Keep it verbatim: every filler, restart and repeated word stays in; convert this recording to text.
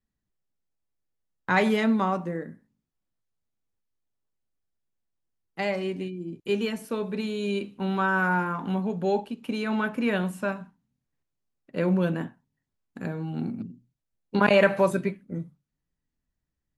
I Am Mother. É, ele, ele é sobre uma, uma robô que cria uma criança é, humana. É um- uma era pós